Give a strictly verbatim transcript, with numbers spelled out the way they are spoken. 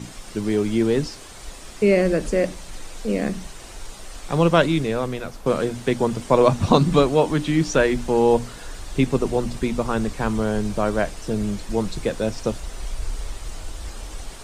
the real you is. Yeah, that's it. Yeah. And what about you, Neil? I mean, that's quite a big one to follow up on, but what would you say for people that want to be behind the camera and direct and want to get their stuff